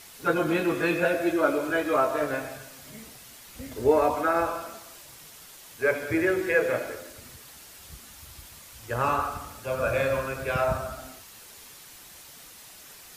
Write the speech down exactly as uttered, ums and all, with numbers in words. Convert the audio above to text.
इसका जो मेन उद्देश्य है कि जो अलुमनाई जो आते हैं वो अपना जो एक्सपीरियंस शेयर करते हैं, यहाँ जब रहे उन्होंने क्या